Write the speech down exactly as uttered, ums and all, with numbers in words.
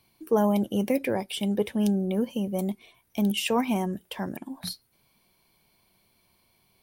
flow in either direction between New Haven and Shoreham terminals.